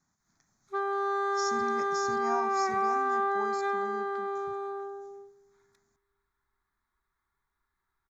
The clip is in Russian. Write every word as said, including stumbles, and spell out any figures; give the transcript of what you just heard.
сериал вселенная поиск на ютуб